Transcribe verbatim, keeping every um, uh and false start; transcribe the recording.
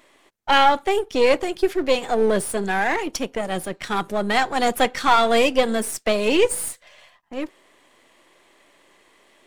Oh, thank you. Thank you for being a listener. I take that as a compliment when it's a colleague in the space. I